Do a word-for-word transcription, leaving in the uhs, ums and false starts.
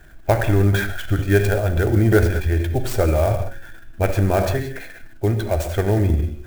Haglund studierte an der Universität Uppsala Mathematik und Astronomie.